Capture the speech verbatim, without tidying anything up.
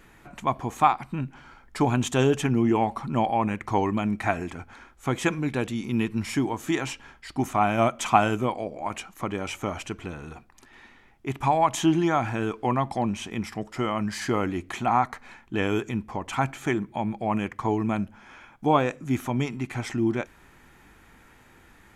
var på farten, tog han stadig til New York, når Ornette Coleman kaldte. For eksempel da de i nitten syvogfirs skulle fejre tredive-året for deres første plade. Et par år tidligere havde undergrundsinstruktøren Shirley Clarke lavet en portrætfilm om Ornette Coleman, hvor vi formentlig kan slutte,